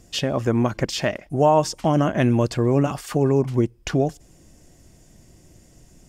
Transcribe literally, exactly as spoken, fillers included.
share of the market share, whilst Honor and Motorola followed with twelve